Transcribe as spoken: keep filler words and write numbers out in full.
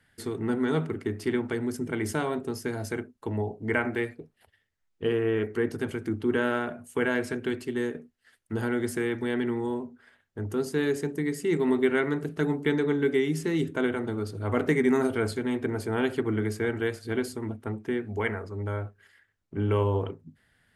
Eso no es menor porque Chile es un país muy centralizado, entonces hacer como grandes eh, proyectos de infraestructura fuera del centro de Chile no es algo que se ve muy a menudo. Entonces siento que sí, como que realmente está cumpliendo con lo que dice y está logrando cosas. Aparte que tiene unas relaciones internacionales que por lo que se ve en redes sociales son bastante buenas. Onda, lo,